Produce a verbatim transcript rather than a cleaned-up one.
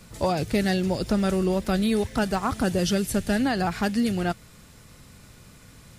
وكان المؤتمر الوطني قد عقد جلسة الأحد لمناقشة